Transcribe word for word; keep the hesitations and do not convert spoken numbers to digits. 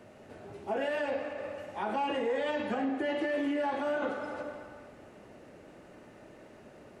अरे अगर एक घंटे के लिए अगर